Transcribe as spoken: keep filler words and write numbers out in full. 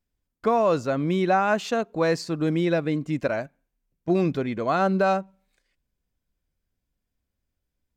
Cosa mi lascia questo duemilaventitré? Punto di domanda.